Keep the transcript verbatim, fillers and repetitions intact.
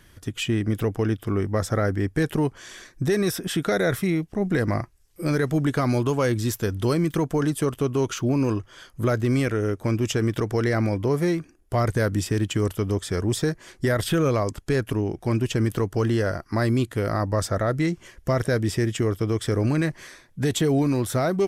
și mitropolitului Basarabiei Petru. Denis, și care ar fi problema? În Republica Moldova există doi mitropoliți ortodoxi, unul, Vladimir, conduce Mitropolia Moldovei, partea Bisericii Ortodoxe Ruse, iar celălalt, Petru, conduce Mitropolia mai mică a Basarabiei, partea Bisericii Ortodoxe Române. De ce unul să aibă